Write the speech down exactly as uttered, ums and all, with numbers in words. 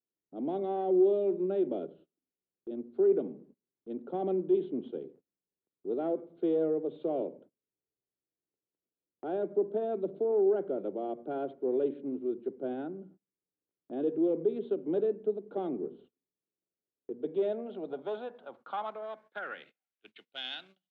among our world neighbors in freedom, in common decency, without fear of assault. I have prepared the full record of our past relations with Japan, and it will be submitted to the Congress. It begins with the visit of Commodore Perry to Japan